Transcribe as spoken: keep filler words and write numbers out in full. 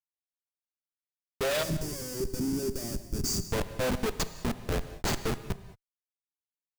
in the darkness,